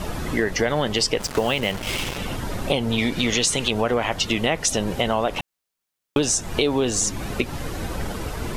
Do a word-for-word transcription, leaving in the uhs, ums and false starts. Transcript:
your adrenaline just gets going, and and you you're just thinking, what do I have to do next, and and all that kind of, it was it was